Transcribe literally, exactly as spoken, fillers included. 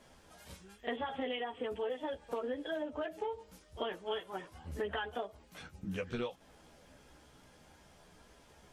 esa aceleración por esa, por dentro del cuerpo, bueno, bueno, bueno, me encantó. Ya, pero